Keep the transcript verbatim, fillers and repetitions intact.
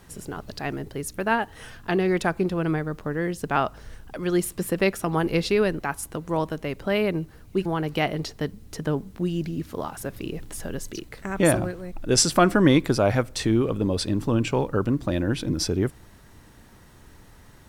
This is not the time and place for that. I know you're talking to one of my reporters about really specifics on one issue, and that's the role that they play, and we want to get into the to the weedy philosophy, so to speak. Absolutely. Yeah. This is fun for me because I have two of the most influential urban planners in the city of